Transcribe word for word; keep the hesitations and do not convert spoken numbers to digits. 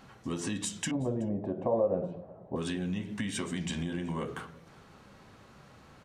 with its two millimeter tolerance, was a unique piece of engineering work.